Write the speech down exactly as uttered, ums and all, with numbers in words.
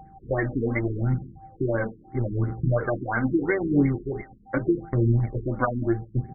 在这里面的，you know, like a language, really, a good thing if a language